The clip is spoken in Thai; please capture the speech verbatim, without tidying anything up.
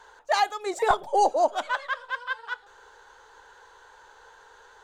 ใช่ต้องมีเชือกผูก